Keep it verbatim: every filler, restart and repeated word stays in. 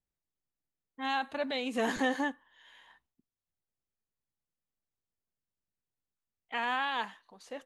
Ah, parabéns. Ah, com certeza.